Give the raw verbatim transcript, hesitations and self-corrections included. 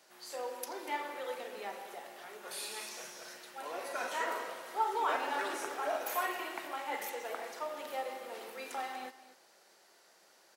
So we're never really going to be out of debt, right? But the next twenty well, that's not true. Well, no, I mean, I'm just I'm trying to get it through my head because I, I totally get it. You know, you refinance.